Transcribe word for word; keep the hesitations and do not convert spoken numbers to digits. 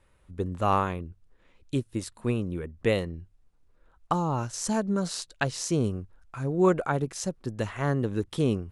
been thine, if his queen you had been. Ah, sad must I sing, I would I'd accepted the hand of the king,